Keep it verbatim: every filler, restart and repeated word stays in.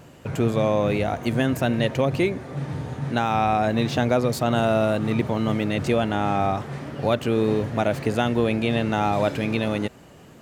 Tuzo ya Events and Networking, na nilishangazwa sana nilipo nominatiwa na watu marafiki zangu wengine na watu wengine wenye